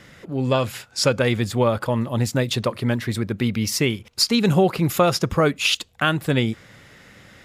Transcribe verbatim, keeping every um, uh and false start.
will love Sir David's work on, on his nature documentaries with the B B C. Stephen Hawking first approached Anthony